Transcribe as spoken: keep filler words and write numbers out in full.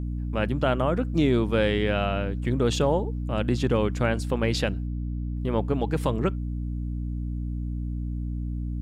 Và chúng ta nói rất nhiều về uh, chuyển đổi số, uh, digital transformation. Nhưng một cái một cái phần rất